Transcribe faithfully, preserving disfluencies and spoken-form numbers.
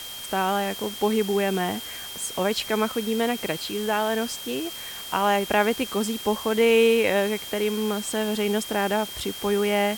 stále jako pohybujeme. S ovečkama chodíme na kratší vzdálenosti, ale právě ty kozí pochody, ke kterým se veřejnost ráda připojuje,